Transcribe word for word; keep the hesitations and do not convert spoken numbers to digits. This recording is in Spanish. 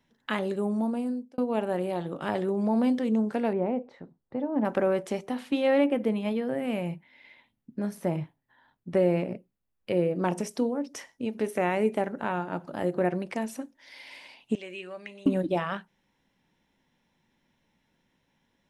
Algún momento guardaría algo, algún momento y nunca lo había hecho. Pero bueno, aproveché esta fiebre que tenía yo de, no sé, de eh, Martha Stewart y empecé a editar, a, a- a decorar mi casa y le digo a mi niño, ya,